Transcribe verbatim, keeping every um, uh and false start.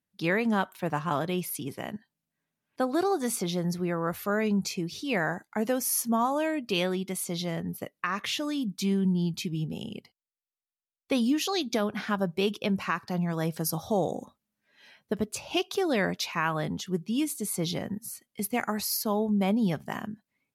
gearing up for the holiday season. The little decisions we are referring to here are those smaller daily decisions that actually do need to be made. They usually don't have a big impact on your life as a whole. The particular challenge with these decisions is there are so many of them,